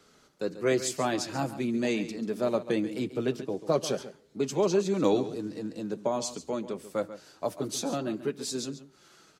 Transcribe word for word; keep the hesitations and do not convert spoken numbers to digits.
that great strides have been made in developing a political culture, which was, as you know, in, in, in the past a point of, uh, of concern and criticism.